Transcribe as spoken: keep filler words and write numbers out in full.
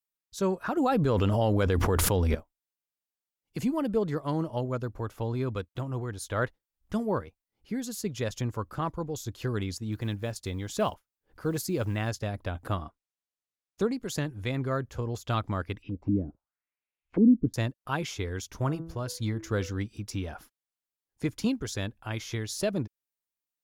So how do I build an all-weather portfolio? If you want to build your own all-weather portfolio but don't know where to start, don't worry. Here's a suggestion for comparable securities that you can invest in yourself, courtesy of NASDAQ dot com. thirty percent Vanguard Total Stock Market E T F. forty percent iShares twenty plus year Treasury E T F. fifteen percent iShares seven